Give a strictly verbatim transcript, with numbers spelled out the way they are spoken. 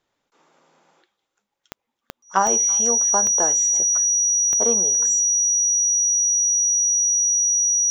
ай фил фантастик ремикс